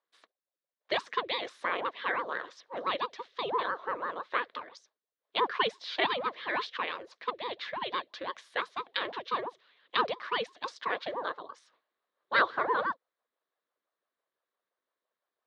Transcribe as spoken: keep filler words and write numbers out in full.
This could be a sign of hair loss related to female hormonal factors. Increased shedding of hair strands could be attributed to excessive androgens and decreased estrogen levels. While hormonal